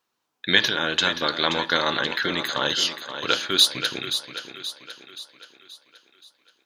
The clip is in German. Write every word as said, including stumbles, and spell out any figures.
Im Mittelalter war Glamorgan ein Königreich oder Fürstentum.